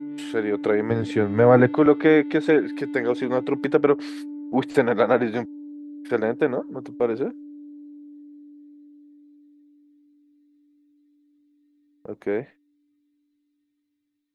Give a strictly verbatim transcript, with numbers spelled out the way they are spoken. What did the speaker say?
Sería otra dimensión. Me vale culo que, que, se, que tenga así una trupita, pero uy, tener la nariz de un excelente, ¿no? ¿No te parece? Ok.